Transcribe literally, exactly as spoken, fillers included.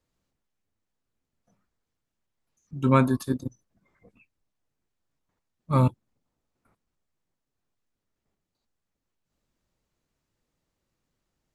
دي مادة ايه دي؟ اه.